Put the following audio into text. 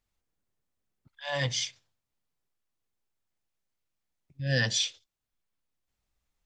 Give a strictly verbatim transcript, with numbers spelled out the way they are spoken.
ماشي. ماشي.